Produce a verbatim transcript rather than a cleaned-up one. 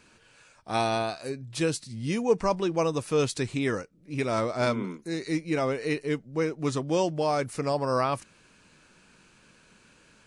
Uh, just, you were probably one of the first to hear it. You know, um, mm. it, you know, it, it, it was a worldwide phenomenon after.